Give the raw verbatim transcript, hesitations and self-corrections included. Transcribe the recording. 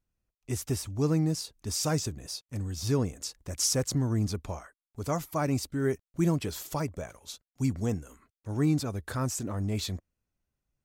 It's this willingness, decisiveness, and resilience that sets Marines apart. With our fighting spirit, we don't just fight battles, we win them. Marines are the constant our nation